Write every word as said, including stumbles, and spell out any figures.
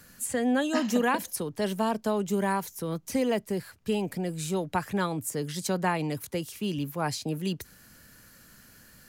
No i o dziurawcu, też warto o dziurawcu. Tyle tych pięknych ziół pachnących, życiodajnych w tej chwili właśnie w lipcu.